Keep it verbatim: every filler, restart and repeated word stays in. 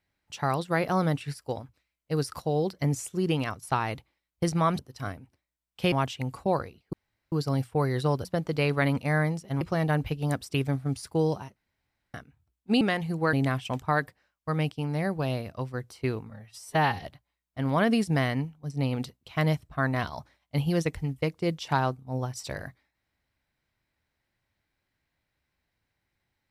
Charles Wright Elementary School. It was cold and sleeting outside. His mom at the time, Kate, watching Corey, who was only four years old, spent the day running errands, and we planned on picking up Stephen from school at m. Me men who worked in the National Park were making their way over to Merced, and one of these men was named Kenneth Parnell, and he was a convicted child molester.